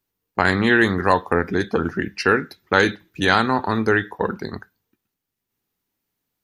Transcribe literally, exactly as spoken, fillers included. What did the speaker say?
Pioneering rocker Little Richard played piano on the recording.